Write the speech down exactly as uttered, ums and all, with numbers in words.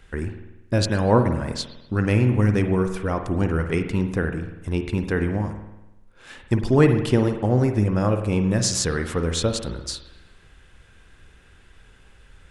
as now organized, remained where they were throughout the winter of eighteen thirty and eighteen thirty-one, employed in killing only the amount of game necessary for their sustenance.